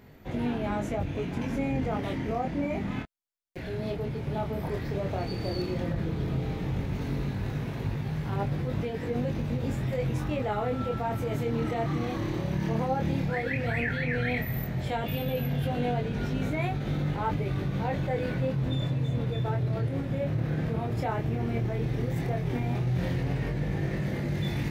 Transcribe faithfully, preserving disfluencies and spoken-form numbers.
यहाँ से आपको चीज़ें जाना क्लॉथ में, ये कोई कितना कोई खूबसूरत आर्टिकल है, आप खुद देख रहे होंगे कितनी। इस इसके अलावा इनके पास ऐसे मिल जाती हैं बहुत ही बड़ी मेहंदी में, शादियों में यूज़ होने वाली चीज़ें। आप देखें हर तरीके की चीज़ इनके पास मौजूद है जो हम शादियों में भाई यूज़ करते हैं।